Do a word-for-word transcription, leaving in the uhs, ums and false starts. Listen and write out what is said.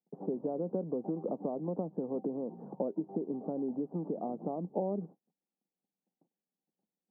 इससे ज्यादातर बुजुर्ग अफराद मुतासिर होते हैं और इससे इंसानी जिस्म के आसाब और